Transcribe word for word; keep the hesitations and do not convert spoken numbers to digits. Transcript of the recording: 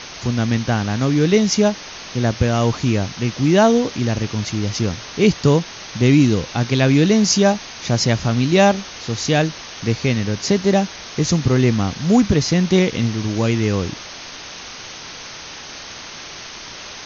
fundamentada en la no violencia, en la pedagogía del cuidado y la reconciliación. Esto debido a que la violencia, ya sea familiar, social, de género, etcétera, es un problema muy presente en el Uruguay de hoy.